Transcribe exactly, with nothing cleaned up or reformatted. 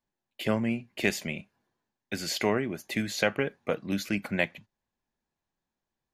"Kill Me, Kiss Me" is a story with two separate but loosely connected.